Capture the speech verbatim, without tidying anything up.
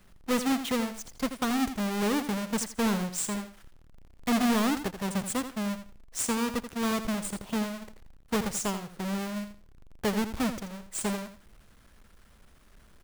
was rejoiced to find them loathing of his former self, and beyond the present suffering saw the gladness at hand for the sorrowful man, the repentant sinner.